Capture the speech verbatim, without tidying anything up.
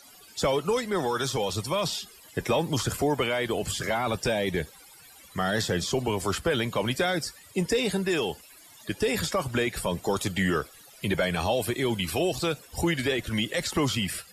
zou het nooit meer worden zoals het was. Het land moest zich voorbereiden op schrale tijden. Maar zijn sombere voorspelling kwam niet uit. Integendeel, de tegenslag bleek van korte duur. In de bijna halve eeuw die volgde groeide de economie explosief.